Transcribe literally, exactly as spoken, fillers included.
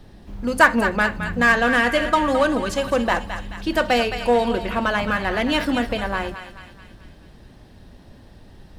รู้จักหนูมานานแล้วนะเจ๊ก็ต้องรู้ว่าหนูไม่ใช่คนแบบที่จะไปโกงหรือไปทำอะไรมันแล้วและเนี่ยคือมันเป็นอะไร